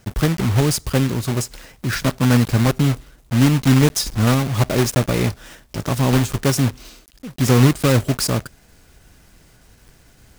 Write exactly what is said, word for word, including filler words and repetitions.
brennt im Haus brennt oder sowas, ich schnapp mir meine Klamotten, nehme die mit, ja, hab alles dabei. Da darf man aber nicht vergessen, dieser Notfallrucksack,